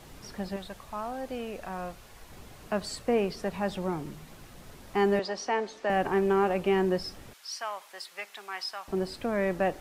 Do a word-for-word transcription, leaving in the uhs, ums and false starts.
Because there's a quality of, of space that has room. And there's a sense that I'm not, again, this self, this victimized self in the story, but